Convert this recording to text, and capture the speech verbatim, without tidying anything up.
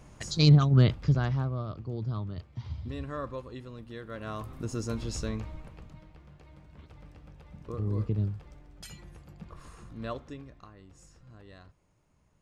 A chain helmet, because I have a gold helmet. Me and her are both evenly geared right now. This is interesting. Ooh, look at him. Melting ice. Uh, yeah.